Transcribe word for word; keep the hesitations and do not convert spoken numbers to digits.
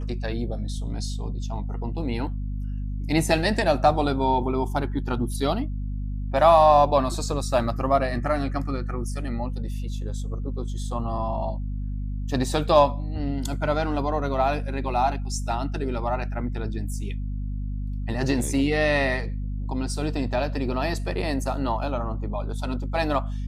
partita I V A mi sono messo, diciamo, per conto mio. Inizialmente in realtà volevo, volevo fare più traduzioni, però, boh, non so se lo sai, ma trovare, entrare nel campo delle traduzioni è molto difficile, soprattutto ci sono... Cioè, di solito, mh, per avere un lavoro regolare, regolare, costante, devi lavorare tramite le agenzie. E le agenzie, come al solito in Italia, ti dicono: hai esperienza? No, e allora non ti voglio. Cioè, non ti prendono...